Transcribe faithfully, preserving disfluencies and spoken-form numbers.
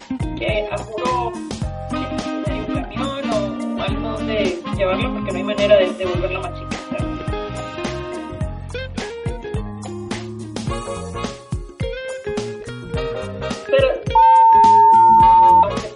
que apuro en un camión o, o algo donde llevarlo porque no hay manera de, de volverla más chiquita. Pero